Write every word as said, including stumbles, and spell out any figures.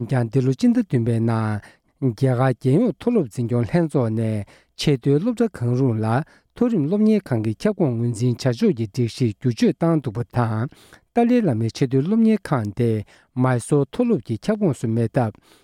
Gyandilu Jinda Dumbe na Gyaga Genyu Tolop Zingyong Lenzo ne Chedo Lobza Kangrun la Torim Lomye Kangi Kyakwan Wunzin Chajo Yi Dikshi Gyuju Tang Dubata Dali Lame Chedo Lomye Kante Maiso Tolop Ki Kyakwan Sumedab